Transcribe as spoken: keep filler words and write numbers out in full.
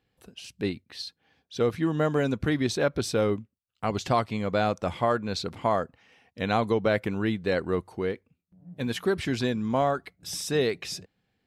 speaks. So if you remember in the previous episode, I was talking about the hardness of heart, and I'll go back and read that real quick. And the scripture's in Mark six,